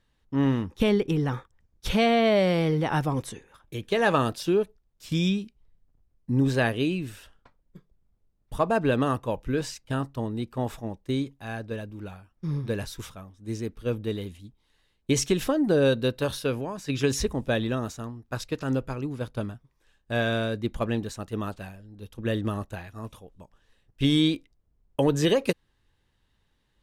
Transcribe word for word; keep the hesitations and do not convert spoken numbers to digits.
Mm. Quel élan, quelle aventure. Et quelle aventure qui nous arrive probablement encore plus quand on est confronté à de la douleur, mm. de la souffrance, des épreuves de la vie. Et ce qui est le fun de, de te recevoir, c'est que je le sais qu'on peut aller là ensemble parce que tu en as parlé ouvertement. Euh, des problèmes de santé mentale, de troubles alimentaires, entre autres. Bon. Puis, on dirait que